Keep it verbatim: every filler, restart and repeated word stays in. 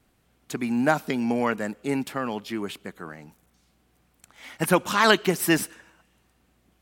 to be nothing more than internal Jewish bickering. And so Pilate gets this